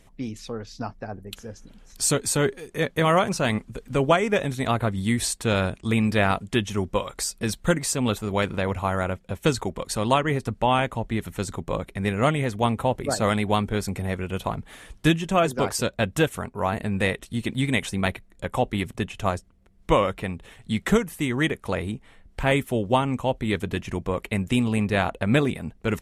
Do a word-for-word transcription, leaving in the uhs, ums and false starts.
be sort of snuffed out of existence. So, so am I right in saying the way that Internet Archive used to lend out digital books is pretty similar to the way that they would hire out a, a physical book? So a library has to buy a copy of a physical book, and then it only has one copy, right. So only one person can have it at a time. Digitized exactly. books are, are different, right? In that you can you can actually make a copy of a digitized book, and you could theoretically pay for one copy of a digital book and then lend out a million. But of